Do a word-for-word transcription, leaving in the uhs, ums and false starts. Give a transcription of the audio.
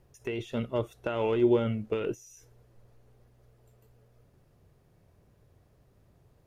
station of Taoyuan Bus.